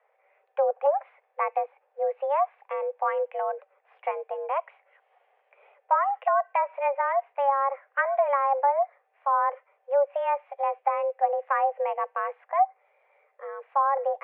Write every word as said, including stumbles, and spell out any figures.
two things, that is U C S and point load strength index. Point load test results, they are unreliable for U C S less than twenty-five megapascal. Uh, for the